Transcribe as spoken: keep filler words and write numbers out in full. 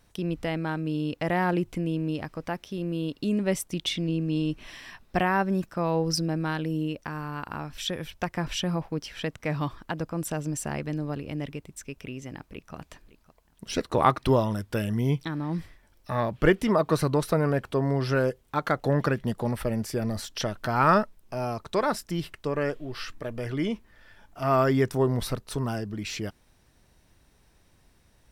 takými témami realitnými ako takými, investičnými, právnikov sme mali a, a vše, taká všeho chuť všetkého. A dokonca sme sa aj venovali energetickej kríze napríklad. Všetko aktuálne témy. Áno. A predtým, ako sa dostaneme k tomu, že aká konkrétne konferencia nás čaká, a ktorá z tých, ktoré už prebehli, a je tvojmu srdcu najbližšia?